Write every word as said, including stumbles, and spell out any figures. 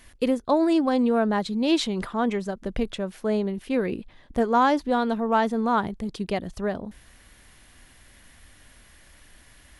It is only when your imagination conjures up the picture of flame and fury that lies beyond the horizon line that you get a thrill.